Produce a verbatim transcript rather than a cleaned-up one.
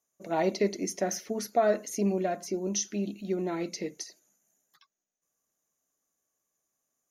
Verbreitet ist das Fußball-Simulationsspiel United.